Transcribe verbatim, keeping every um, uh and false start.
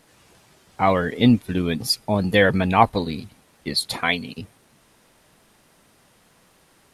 Our influence on their monopoly is tiny.